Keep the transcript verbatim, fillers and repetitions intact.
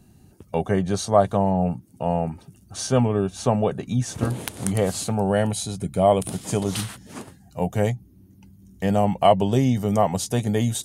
Okay, just like um um similar somewhat to Easter, we had Semiramis, the god of fertility. Okay, and um I believe, if I'm not mistaken, they used